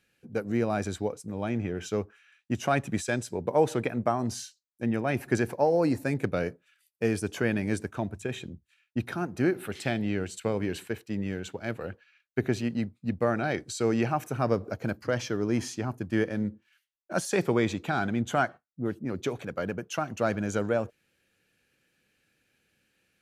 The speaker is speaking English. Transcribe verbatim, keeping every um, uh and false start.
that realizes what's in the line here. So you try to be sensible, but also getting balance in your life. Because if all you think about is the training, is the competition, you can't do it for ten years, twelve years, fifteen years, whatever, because you, you, you burn out. So you have to have a, a kind of pressure release. You have to do it in as safe a way as you can. I mean, track, we were you know, joking about it, but track driving is a relative